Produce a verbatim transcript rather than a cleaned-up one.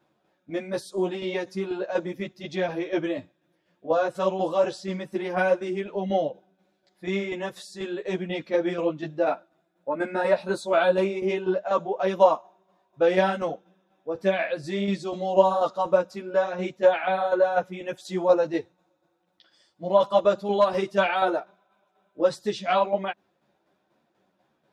من مسؤولية الأب في اتجاه ابنه، وأثر غرس مثل هذه الأمور في نفس الابن كبير جدا. ومما يحرص عليه الأب أيضا بيان وتعزيز مراقبة الله تعالى في نفس ولده، مراقبة الله تعالى واستشعار مع